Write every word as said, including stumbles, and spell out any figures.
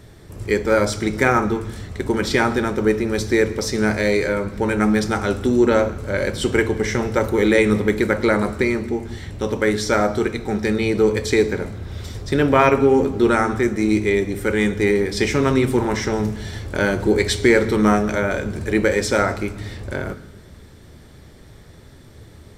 Ele está explicando que o comerciante não também tem que investir para é, pôr na mesma altura, é, sua preocupação está com ele, não também queda claro no tempo, não também está todo o conteúdo, etcétera. Sin embargo, durante di, eh, differenti sessioni di informazione eh, con esperti in uh, riba esaki, uh,